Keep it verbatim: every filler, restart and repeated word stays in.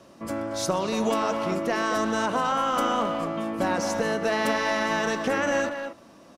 Slowly walking down the hall, faster than a cannon.